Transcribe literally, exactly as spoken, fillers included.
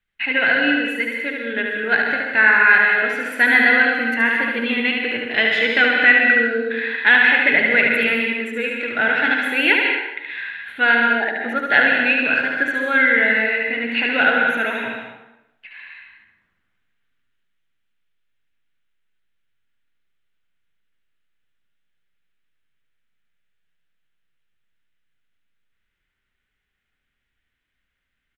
حلو قوي بالذات في, ال... في الوقت بتاع راس السنة دوت. انت عارفة الدنيا هناك بتبقى شتا وتلج، وانا بحب الاجواء دي، يعني بالنسبة لي بتبقى راحة نفسية. فاتبسطت قوي هناك واخدت صور آه، كانت حلوة قوي بصراحة.